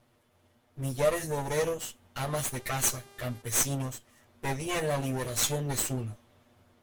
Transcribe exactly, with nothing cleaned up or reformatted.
Millares de obreros, amas de casa, campesinos, pedían la liberación de Suna.